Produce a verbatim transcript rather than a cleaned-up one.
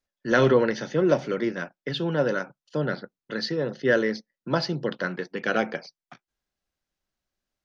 La urbanización La Florida es una de las zonas residenciales más importantes de Caracas.